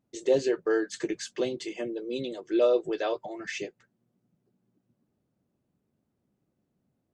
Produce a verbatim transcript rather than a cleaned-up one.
These desert birds could explain to him the meaning of love without ownership.